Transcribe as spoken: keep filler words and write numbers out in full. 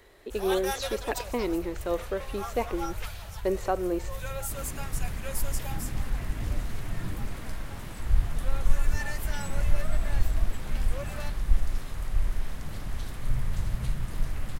Ignorance, she sat fanning herself for a few seconds, then suddenly...